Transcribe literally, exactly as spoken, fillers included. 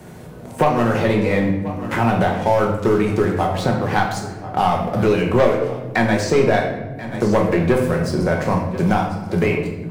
front runner heading in, kind of that hard thirty, thirty-five percent perhaps uh, ability to grow it. And I say that the one big difference is that Trump did not debate